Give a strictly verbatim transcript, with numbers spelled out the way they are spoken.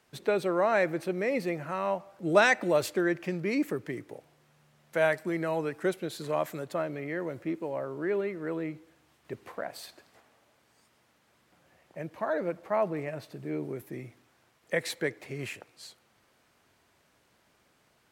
does arrive, it's amazing how lackluster it can be for people. In fact, we know that Christmas is often the time of year when people are really, really depressed. And part of it probably has to do with the expectations.